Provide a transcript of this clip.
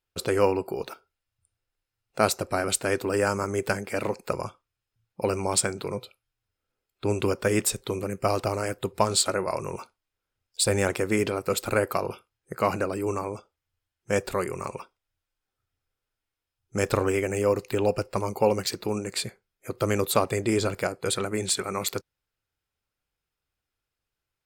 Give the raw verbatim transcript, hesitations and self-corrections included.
joulukuuta. Tästä päivästä ei tule jäämään mitään kerrottavaa. Olen masentunut. Tuntuu, että itsetuntoni päältä on ajettu panssarivaunulla. Sen jälkeen viidellätoista rekalla ja kahdella junalla. Metrojunalla. Metroliikenne jouduttiin lopettamaan kolmeksi tunniksi, jotta minut saatiin dieselkäyttöisellä vinssillä nostettua.